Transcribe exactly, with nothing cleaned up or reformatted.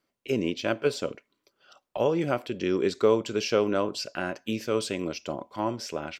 in each episode. All you have to do is go to the show notes at ethosenglish dot com slash